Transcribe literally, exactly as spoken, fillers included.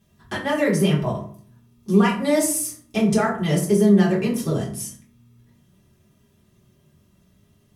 Another example, lightness and darkness is another influence.